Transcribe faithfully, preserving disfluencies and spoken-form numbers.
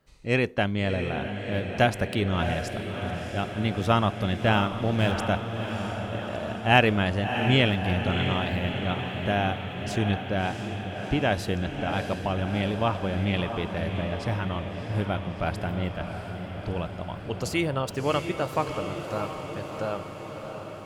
Erittäin mielellään tästäkin aiheesta. Ja niin kuin sanottu, niin tämä on mun mielestä äärimmäisen mielenkiintoinen aihe, ja tämä synnyttää, pitäisi synnyttää aika paljon mieli, vahvoja mielipiteitä, ja sehän on hyvä, kun päästään niitä tuulettamaan. Mutta siihen asti voidaan pitää faktana, että, että